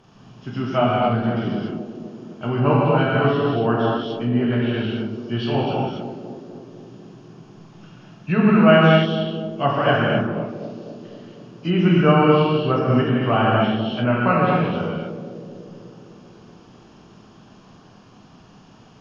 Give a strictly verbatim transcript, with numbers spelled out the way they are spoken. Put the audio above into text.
to two thousand twenty-two, and we hope to have your support in the election this autumn. Human rights are for everyone, even those who have committed crimes and are punished for them.